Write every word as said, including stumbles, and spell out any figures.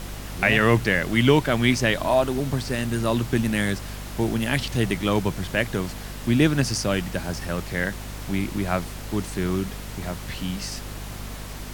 Yeah. And you're up there. We look and we say, oh, the one percent is all the billionaires. But when you actually take the global perspective, we live in a society that has healthcare. We we have good food. We have peace.